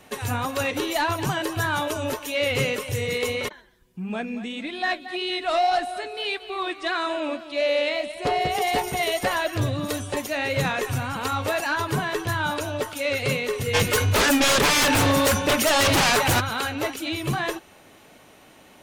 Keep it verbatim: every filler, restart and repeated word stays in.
कांवरिया मनाऊं कैसे, मंदिर लगी रोशनी बुझाऊं कैसे, मेरा रूस गया सांवरा मनाऊं कैसे, मेरा रूठ गया कान की मन